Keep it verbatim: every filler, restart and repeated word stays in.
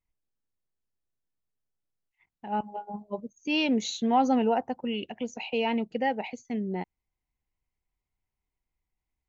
آه بصي، مش معظم الوقت اكل اكل صحي يعني وكده. بحس ان